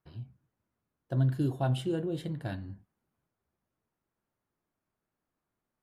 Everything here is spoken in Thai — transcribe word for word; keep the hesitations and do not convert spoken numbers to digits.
แต่มันคือความเชื่อด้วยเช่นกัน